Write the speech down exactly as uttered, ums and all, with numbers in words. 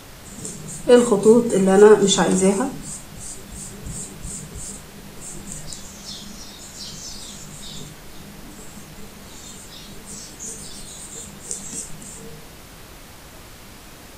الخطوط اللي انا مش عايزاها.